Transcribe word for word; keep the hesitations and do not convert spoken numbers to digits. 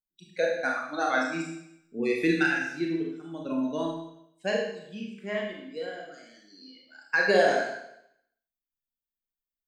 كيت كات بتاع محمود عبد العزيز، وفيلم عزيرو لمحمد رمضان، فرق جيل كامل يا ما يعني حاجة